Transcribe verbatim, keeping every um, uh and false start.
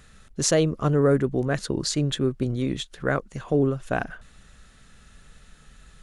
The same unerodable metals seem to have been used throughout the whole affair.